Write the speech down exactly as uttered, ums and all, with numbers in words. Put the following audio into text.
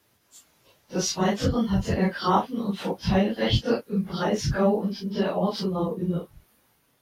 Des Weiteren hatte er Grafen- und Vogteirechte im Breisgau und in der Ortenau inne.